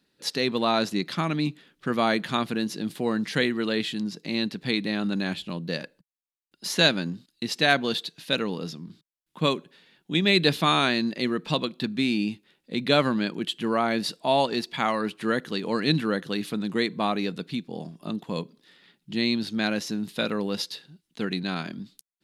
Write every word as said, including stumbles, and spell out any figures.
stabilize the economy, provide confidence in foreign trade relations, and to pay down the national debt. Seven, established federalism. Quote, we may define a republic to be a government which derives all its powers directly or indirectly from the great body of the people, unquote. James Madison, Federalist thirty-nine.